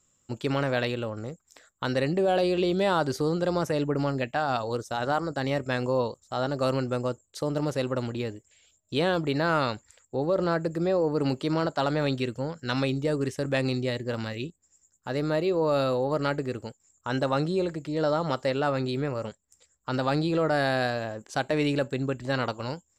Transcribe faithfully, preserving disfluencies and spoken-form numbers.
முக்கியமான வேலைகளில் ஒன்று. அந்த ரெண்டு வேலைகள்லையுமே அது சுதந்திரமாக செயல்படுமான்னு கேட்டால், ஒரு சாதாரண தனியார் பேங்கோ சாதாரண கவர்மெண்ட் பேங்கோ சுதந்திரமாக செயல்பட முடியாது. ஏன் அப்படின்னா, ஒவ்வொரு நாட்டுக்குமே ஒவ்வொரு முக்கியமான தலைமை வங்கி இருக்கும். நம்ம இந்தியாவுக்கு ரிசர்வ் பேங்க் இந்தியா இருக்கிற மாதிரி அதே மாதிரி ஒவ்வொரு நாட்டுக்கு இருக்கும். அந்த வங்கிகளுக்கு கீழே தான் மற்ற எல்லா வங்கியுமே வரும். அந்த வங்கிகளோட சட்ட விதிகளை பின்பற்றி தான் நடக்கணும்.